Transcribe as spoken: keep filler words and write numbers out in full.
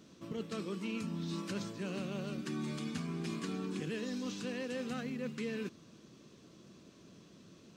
Protagonistas ya, queremos ser el aire, piel.